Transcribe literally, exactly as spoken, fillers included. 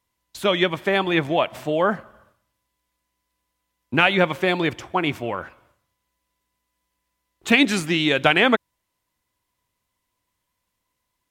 So you have a family of what, four? Now you have a family of twenty-four. Changes the uh, dynamic.